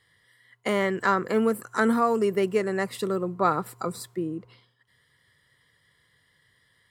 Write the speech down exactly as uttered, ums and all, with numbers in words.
And um, and with Unholy, they get an extra little buff of speed.